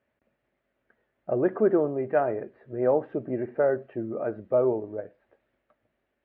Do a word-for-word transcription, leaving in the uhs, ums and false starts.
A liquid-only diet may also be referred to as bowel rest.